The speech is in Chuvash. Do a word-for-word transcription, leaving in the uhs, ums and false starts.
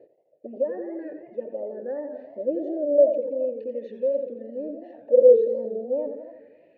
Уяннӑ япалана йышӑннӑ чухне килӗшре туллин пурӑҫлӑхне